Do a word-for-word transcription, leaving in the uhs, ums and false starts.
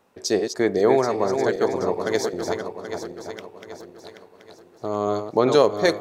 그 내용을 한번 살펴보도록 하겠습니다. 어, 먼저 폐